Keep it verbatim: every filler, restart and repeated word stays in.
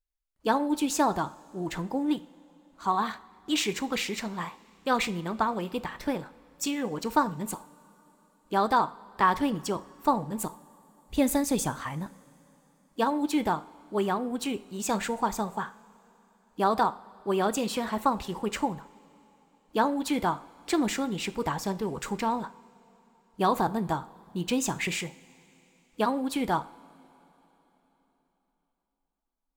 杨无惧笑道：五成功力，好啊，你使出个十成来，要是你能把我也给打退了，今日我就放你们走。姚道：打退你就放我们走，骗三岁小孩呢？杨无惧道：我杨无惧一向说话算话。姚道：我姚建轩还放屁会臭呢。杨无惧道：这么说你是不打算对我出招了？姚反问道：你真想试试？杨无惧道：